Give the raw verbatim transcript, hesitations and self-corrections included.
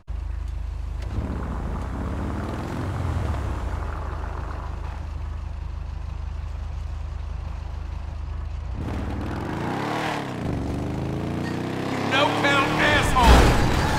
No count asshole!